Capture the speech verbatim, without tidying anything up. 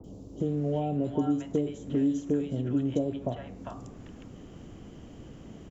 Hinghwa Methodist Church, Davis Road and Binjai Park.